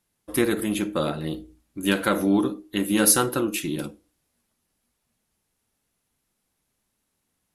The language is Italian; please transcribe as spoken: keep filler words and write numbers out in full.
Arterie principali: via Cavour e via Santa Lucia.